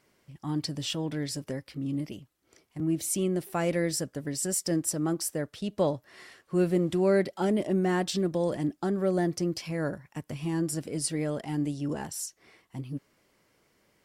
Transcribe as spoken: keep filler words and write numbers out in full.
onto the shoulders of their community. And we've seen the fighters of the resistance amongst their people who have endured unimaginable and unrelenting terror at the hands of Israel and the U S, and who